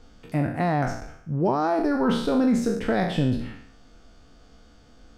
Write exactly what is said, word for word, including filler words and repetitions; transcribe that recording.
and asked why there were so many subtractions